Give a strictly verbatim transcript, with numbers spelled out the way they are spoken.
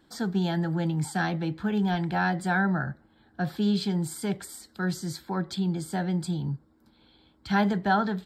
Also be on the winning side by putting on God's armor. Ephesians six, verses fourteen to seventeen. Tie the belt of